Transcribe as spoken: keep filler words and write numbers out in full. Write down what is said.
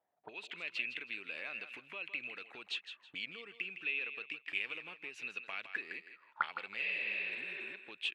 Post match இன்டர்வியூல அந்த football டீமோட கோச் இன்னொரு டீம் பிளேயரை பத்தி கேவலமா பேசுனதை பார்த்து அவர் மேல மரியாதையே போச்சு.